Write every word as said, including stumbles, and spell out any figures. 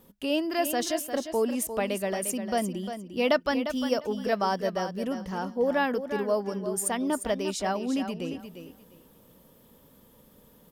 ಕೇಂದ್ರ ಸಶಸ್ತ್ರ ಪೊಲೀಸ್ ಪಡೆಗಳ ಸಿಬ್ಬಂದಿ ಎಡಪಂಥೀಯ ಉಗ್ರವಾದದ ವಿರುದ್ಧ ಹೋರಾಡುತ್ತಿರುವ ಒಂದು ಸಣ್ಣ ಪ್ರದೇಶ ಉಳಿದಿದೆ.